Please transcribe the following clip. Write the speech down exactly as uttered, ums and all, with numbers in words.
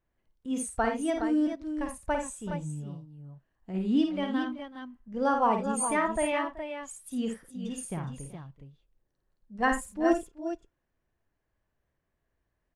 исповедуют ко спасению. Римлянам, глава десятая, стих десятый. Господь